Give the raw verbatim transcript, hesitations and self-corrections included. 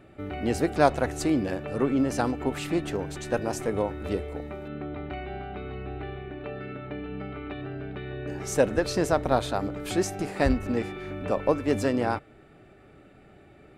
Niezwykle atrakcyjne ruiny zamku w Świeciu z czternastego wieku. Serdecznie zapraszam wszystkich chętnych do odwiedzenia